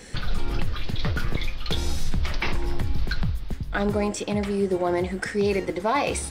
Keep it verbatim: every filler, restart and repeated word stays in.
I'm going to interview the woman who created the device.